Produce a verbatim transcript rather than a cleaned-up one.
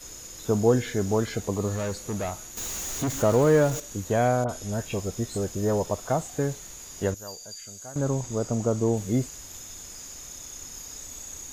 все больше и больше погружаюсь туда. И второе, я начал записывать велоподкасты. Я взял экшн-камеру в этом году и